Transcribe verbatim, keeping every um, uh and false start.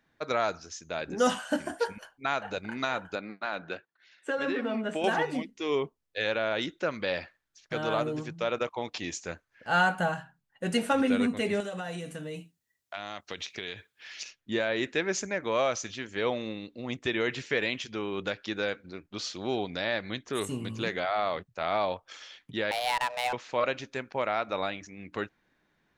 quadrados a cidade. Assim. Nada, nada, nada. Você lembra o nome um da povo cidade? Muito... Era Itambé. Fica do Ah, lado de não. Vitória da Conquista. Ah, tá. Eu tenho família no Vitória da interior Conquista. da Bahia também. Ah, pode crer. E aí teve esse negócio de ver um, um interior diferente do daqui da- do, do sul, né? Muito, muito Sim. legal e tal. E aí era meio fora de temporada lá em, em Porto